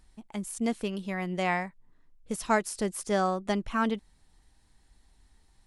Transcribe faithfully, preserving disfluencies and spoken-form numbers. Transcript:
and sniffing here and there. His heart stood still, then pounded